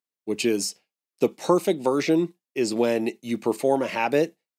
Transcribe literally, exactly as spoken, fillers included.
which is the perfect version is when you perform a habit